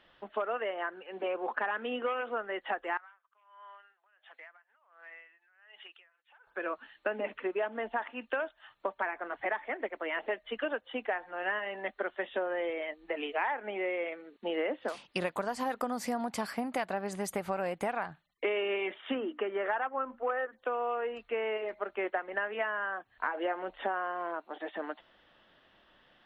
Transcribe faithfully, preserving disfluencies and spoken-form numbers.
un foro de, de buscar amigos donde chateabas con, bueno, chateabas no, eh, no era ni siquiera un chat, pero donde escribías mensajitos pues para conocer a gente, que podían ser chicos o chicas, no era en el proceso de, de ligar ni de ni de eso. ¿Y recuerdas haber conocido a mucha gente a través de este foro de Terra? Eh, sí, que llegara a buen puerto y que, porque también había había mucha, pues eso, mucha